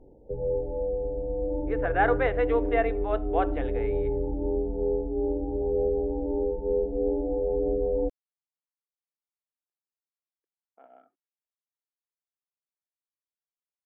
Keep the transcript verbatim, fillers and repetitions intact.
ये सरदारों पे ऐसे जोक्स यार बहुत बहुत चल गए ये।